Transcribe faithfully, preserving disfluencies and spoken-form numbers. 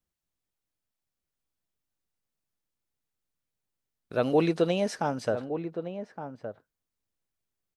रंगोली तो नहीं है इसका आंसर? रंगोली तो नहीं है इसका आंसर?